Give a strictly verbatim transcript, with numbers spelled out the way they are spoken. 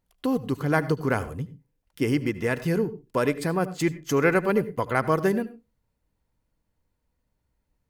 तो दुःखलाग्दो कुरा हो नि, केही विद्यार्थीहरू परीक्षामा चिट चोरेर पनि पकडा पर्दैनन्।